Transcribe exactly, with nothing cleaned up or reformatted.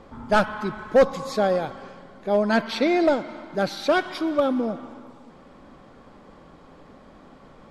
dati poticaja kao načela da sačuvamo